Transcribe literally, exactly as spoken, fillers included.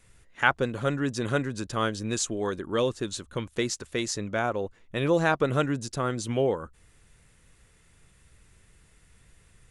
Happened hundreds and hundreds of times in this war that relatives have come face to face in battle, and it'll happen hundreds of times more.